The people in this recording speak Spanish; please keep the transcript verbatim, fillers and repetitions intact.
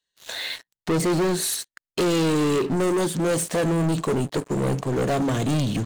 pues ellos eh, no nos muestran un iconito como de color amarillo,